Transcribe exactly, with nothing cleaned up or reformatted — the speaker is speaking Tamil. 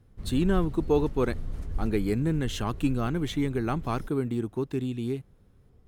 சீனாவுக்கு போகப் போறேன். அங்க என்னென்ன ஷாக்கிங்கான விஷயங்கள்லாம் பார்க்க வேண்டியிருக்கோ தெரியலயே!